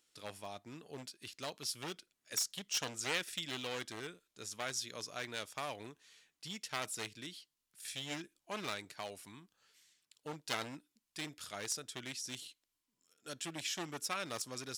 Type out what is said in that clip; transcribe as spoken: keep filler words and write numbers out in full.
drauf warten. Und ich glaube, es wird, es gibt schon sehr viele Leute, das weiß ich aus eigener Erfahrung, die tatsächlich viel online kaufen und dann den Preis natürlich sich natürlich schön bezahlen lassen, weil sie das